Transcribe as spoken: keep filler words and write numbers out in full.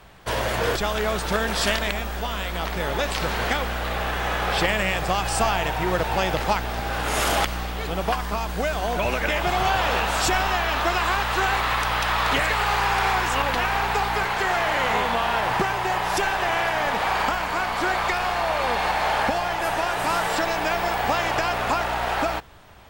Chelios turns, Shanahan flying up there. Lidstrom, go! Shanahan's offside if he were to play the puck. So Nabokov will. Oh, look at Gave it away! Shanahan for the hat-trick! Yes! Scores! Oh, and the victory! Oh, my! Brendan Shanahan! A hat-trick goal! Boy, Nabokov should have never played that puck. The